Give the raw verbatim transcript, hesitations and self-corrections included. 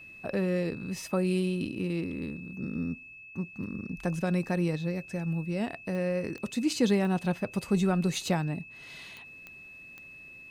w swojej tak zwanej karierze, jak to ja mówię. Oczywiście, że ja natrafia, podchodziłam do ściany.